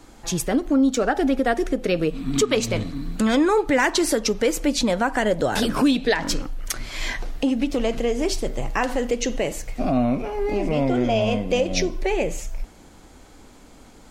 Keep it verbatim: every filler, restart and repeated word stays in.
Cistă nu pun niciodată decât atât cât trebuie. Ciupește-l. Nu-mi place să ciupesc pe cineva care doarme. Cui îi place? Iubitule, trezește-te, altfel te ciupesc. Iubitule, te ciupesc.